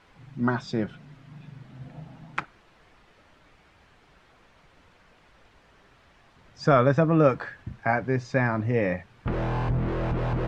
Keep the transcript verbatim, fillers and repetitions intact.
massive. So let's have a look at this sound here.